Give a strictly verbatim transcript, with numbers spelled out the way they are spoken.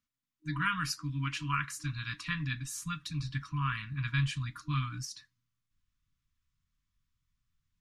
The grammar school which Laxton had attended slipped into decline and eventually closed.